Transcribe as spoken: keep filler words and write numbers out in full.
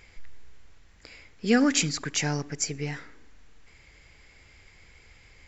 я очень скучала по тебе